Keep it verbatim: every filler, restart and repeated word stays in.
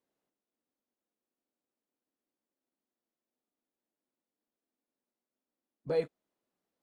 Bah, éc